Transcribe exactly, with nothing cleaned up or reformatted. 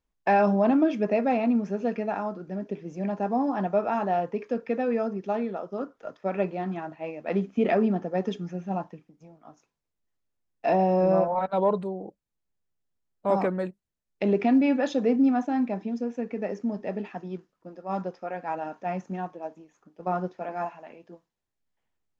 آه هو انا مش بتابع يعني مسلسل كده اقعد قدام التلفزيون اتابعه. انا ببقى على تيك توك كده ويقعد يطلع لي لقطات اتفرج يعني على حاجه. بقالي كتير قوي ما تابعتش مسلسل على التلفزيون اصلا. ما اه. هو انا برضو. اه، آه، كمل. اللي كان بيبقى شددني مثلا كان في مسلسل كده اسمه تقابل حبيب، كنت بقعد اتفرج على بتاع ياسمين عبد العزيز، كنت بقعد اتفرج على حلقاته.